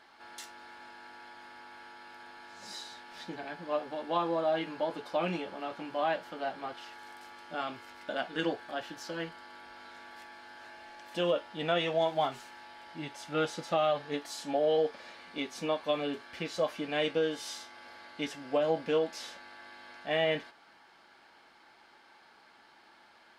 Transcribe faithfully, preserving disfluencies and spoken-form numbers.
You know, why, why would I even bother cloning it when I can buy it for that much? Um, for that little, I should say. Do it. You know you want one. It's versatile, it's small, it's not going to piss off your neighbours, it's well built, and